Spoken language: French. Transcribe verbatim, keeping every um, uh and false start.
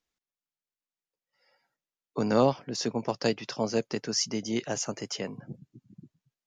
Au nord, le second portail du transept est aussi dédié à saint Étienne.